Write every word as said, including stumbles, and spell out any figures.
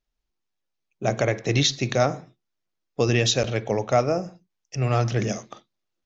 La característica podria ser recol·locada en un altre lloc.